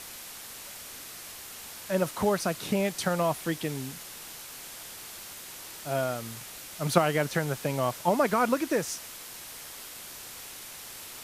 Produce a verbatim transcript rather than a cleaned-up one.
And of course, I can't turn off freaking... Um, I'm sorry, I gotta turn the thing off. Oh my god, look at this!